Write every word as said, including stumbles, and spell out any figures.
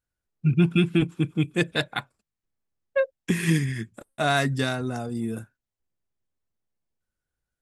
Ay, ya la vida.